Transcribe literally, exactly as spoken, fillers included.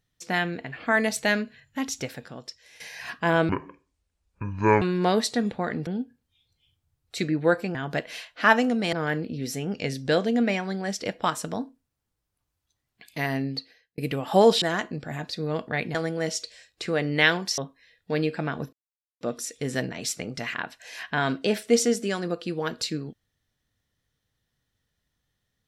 them and harness them, that's difficult. Um, the most important thing to be working now, but having a mail on using is building a mailing list if possible. And we could do a whole show on that, and perhaps we won't write mailing list to announce when you come out with books is a nice thing to have. Um, if this is the only book you want to